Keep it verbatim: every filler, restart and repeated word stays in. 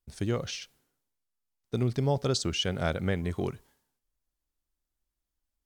förgörs. Den ultimata resursen är människor.